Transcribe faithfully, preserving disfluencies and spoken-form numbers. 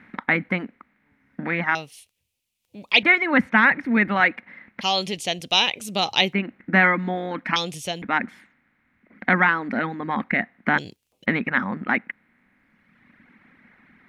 I think we have... I don't think we're stacked with, like... talented centre-backs, but I think there are more talented centre-backs around and on the market than Nick Allen. Like,